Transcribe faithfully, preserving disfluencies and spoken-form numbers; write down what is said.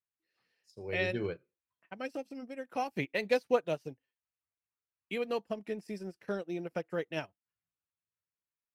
It's the way and to do it. Have myself some bitter coffee. And guess what, Dustin? Even though pumpkin season is currently in effect right now,